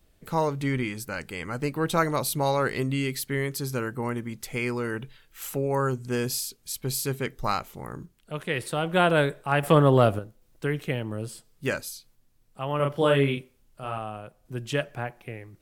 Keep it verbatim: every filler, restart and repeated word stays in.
Call of Duty is that game. I think we're talking about smaller indie experiences that are going to be tailored for this specific platform. Okay, so I've got an iPhone eleven, three cameras. Yes. I want to play uh, the Jetpack game.